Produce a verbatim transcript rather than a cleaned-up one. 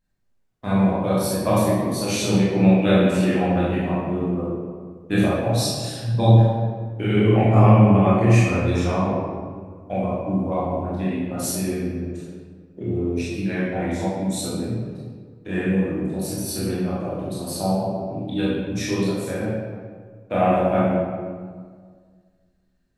Ah bon, bah, c'est parfait, comme ça je saurai comment planifier, on va dire, un peu euh, les vacances. Donc, euh, en parlant de Marrakech, bah, déjà, euh, on va pouvoir, on va dire, y passer, euh, euh, je dirais, par exemple, une semaine. Et euh, dans cette semaine-là, bah, de toute façon, il y a beaucoup de choses à faire. T'as, t'as